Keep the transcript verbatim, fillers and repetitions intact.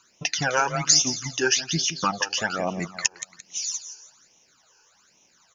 Keramik sowie der Stichbandkeramik.